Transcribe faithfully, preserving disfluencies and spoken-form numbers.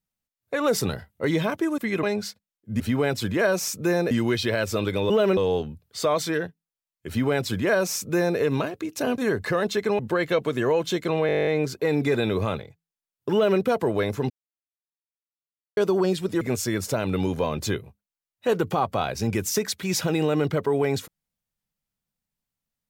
Hey, listener, are you happy with your wings? If you answered yes, then you wish you had something a little lemon, a little saucier. If you answered yes, then it might be time for your current chicken wing, break up with your old chicken wings and get a new honey. Lemon pepper wing from Share the wings with your. You can see it's time to move on too. Head to Popeyes and get six-piece honey lemon pepper wings.